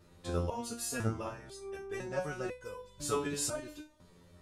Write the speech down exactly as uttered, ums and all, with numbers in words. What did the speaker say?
to the loss of seven lives, and Ben never let it go, so they decided to